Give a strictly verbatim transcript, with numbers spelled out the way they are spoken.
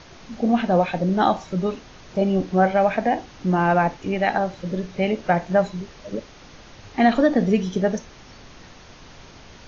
تكون واحده واحده، ان انا اقف في دور تاني مره واحده، مع بعد كده اقف في الدور التالت، بعد كده في الدور الرابع. انا هاخدها تدريجي كده بس.